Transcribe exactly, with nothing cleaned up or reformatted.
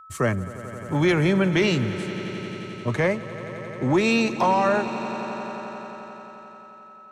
friend. We are human beings, okay? We are